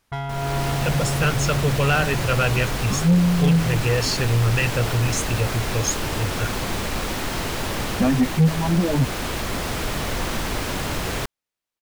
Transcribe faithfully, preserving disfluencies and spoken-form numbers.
È abbastanza popolare tra vari artisti, oltre che essere una meta turistica piuttosto importante.